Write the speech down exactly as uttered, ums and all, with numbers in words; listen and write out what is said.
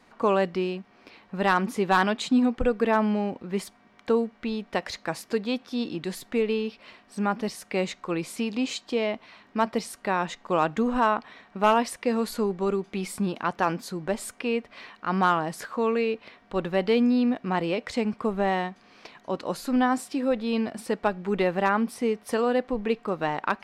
koledy. V rámci vánočního programu vystoupí takřka sto dětí i dospělých z mateřské školy Sídliště, mateřská škola Duha, valašského souboru písní a tanců Beskyd a Malé scholy pod vedením Marie Křenkové. Od osmnácti hodin se pak bude v rámci celorepublikové akce